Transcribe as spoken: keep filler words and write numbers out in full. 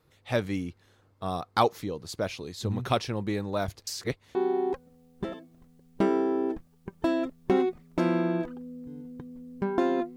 heavy uh, outfield, especially. So mm-hmm. McCutchen will be in left.